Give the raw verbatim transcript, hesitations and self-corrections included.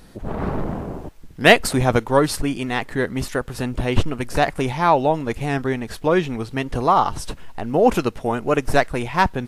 Next, we have a grossly inaccurate misrepresentation of exactly how long the Cambrian explosion was meant to last, and more to the point, what exactly happened